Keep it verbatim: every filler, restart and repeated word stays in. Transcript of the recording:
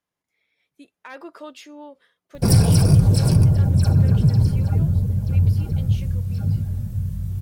The agricultural potential is dependent on the production of cereals, rapeseed and sugar beet.